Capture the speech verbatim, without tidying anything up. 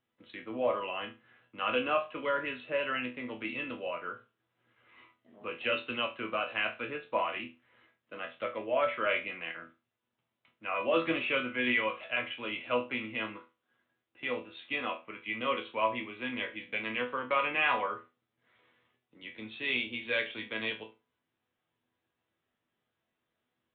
See the water line. Not enough to where his head or anything will be in the water, but just enough to about half of his body. Then I stuck a wash rag in there. Now I was going to show the video of actually helping him peel the skin off, but if you notice, while he was in there, he's been in there for about an hour, and you can see he's actually been able